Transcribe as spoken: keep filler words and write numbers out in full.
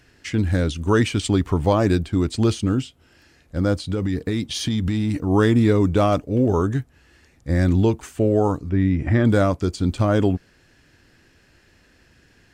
has graciously provided to its listeners, and that's W H C B radio dot org. And look for the handout that's entitled